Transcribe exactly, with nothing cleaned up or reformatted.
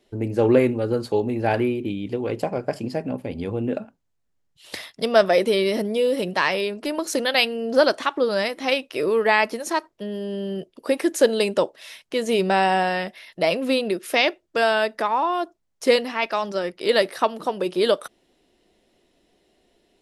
mình giàu lên và dân số mình già đi thì lúc đấy chắc là các chính sách nó phải nhiều hơn nữa. Nhưng mà vậy thì hình như hiện tại cái mức sinh nó đang rất là thấp luôn rồi ấy. Thấy kiểu ra chính sách ừm, khuyến khích sinh liên tục. Cái gì mà đảng viên được phép ờ, có trên hai con rồi, kiểu là không không bị kỷ luật.